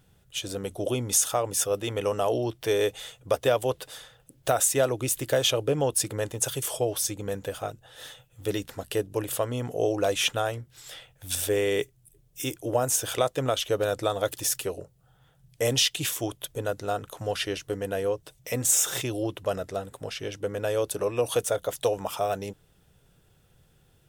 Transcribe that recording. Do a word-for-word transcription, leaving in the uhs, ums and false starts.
שזה מגורים, מסחר, משרדים, מלונאות, בתי אבות, תעשייה, לוגיסטיקה, יש הרבה מאוד סיגמנטים, צריך לבחור סיגמנט אחד, ולהתמקד בו לפעמים, או אולי שניים, וואנס החלטתם להשקיע בנדל"ן, רק תזכרו. אין שקיפות בנדל"ן כמו שיש במניות, אין סחירות בנדל"ן כמו שיש במניות, זה לא לוחץ על כפתור ומחר אני